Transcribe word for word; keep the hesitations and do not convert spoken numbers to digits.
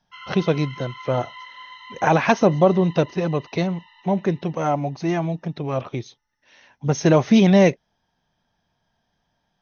رخيصة جدا. فعلى حسب برضو انت بتقبض كام، ممكن تبقى مجزية ممكن تبقى رخيصة. بس لو في هناك